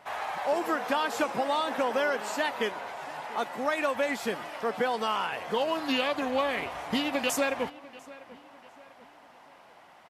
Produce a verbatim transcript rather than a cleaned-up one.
Over Dasha Polanco there at second. A great ovation for Bill Nye. Going the other way. He even said it before.